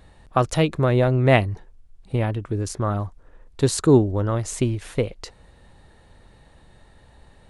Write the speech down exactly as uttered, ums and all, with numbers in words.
I'll take my young men," he added with a smile, "to school when I see fit."